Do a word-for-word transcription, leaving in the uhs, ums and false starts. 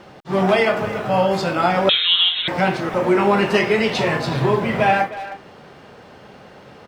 We're way up at the polls in Iowa country, but we don't want to take any chances. We'll be back.